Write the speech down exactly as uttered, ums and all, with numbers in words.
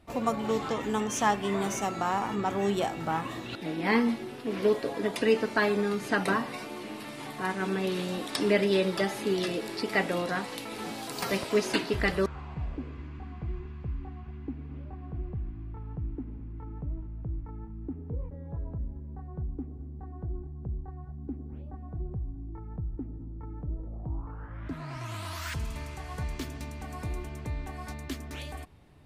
Ako magluto ng saging na saba, maruya ba? Ayan, nagluto, nagprito tayo ng saba para may merienda si Chikadora. Request si Chikadora.